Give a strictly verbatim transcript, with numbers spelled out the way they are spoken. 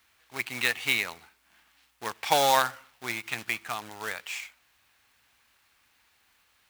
we can get healed. We're poor, we can become rich.